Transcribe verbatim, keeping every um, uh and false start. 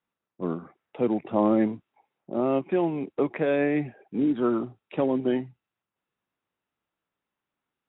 or total time. Uh, feeling okay. Knees are killing me.